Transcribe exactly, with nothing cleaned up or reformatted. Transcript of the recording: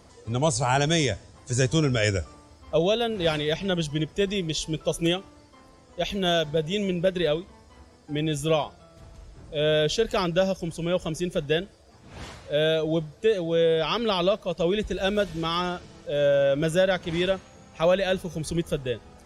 ان مصر عالميه في زيتون المائده. اولا يعني احنا مش بنبتدي مش من التصنيع، احنا بادئين من بدري قوي من الزراعه. آه شركه عندها خمسمائة وخمسين فدان، آه وبت... وعامله علاقه طويله الامد مع آه مزارع كبيره حوالي ألف وخمسمائة فدان.